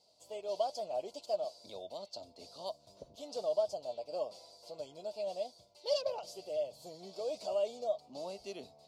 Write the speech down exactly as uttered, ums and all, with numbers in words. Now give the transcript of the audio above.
捨ているおばあちゃんが歩いてきたの。いや、おばあちゃんでかっ。近所のおばあちゃんなんだけど、その犬の毛がね、メラメラしててすんごい可愛いの。燃えてる。